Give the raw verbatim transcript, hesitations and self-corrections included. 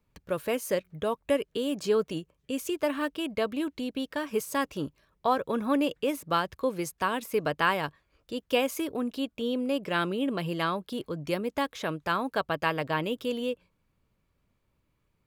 professor doctor A ज्योति इसी तरह के डब्ल्यू टी पी का हिस्सा थीं और उन्होंने इस बात को विस्तार से बताया कि कैसे उनकी टीम ने ग्रामीण महिलाओं की उद्यमिता क्षमताओं का पता लगाने के लिए